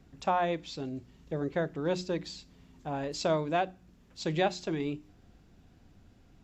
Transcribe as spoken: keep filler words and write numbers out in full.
types and different characteristics. Uh, so that suggests to me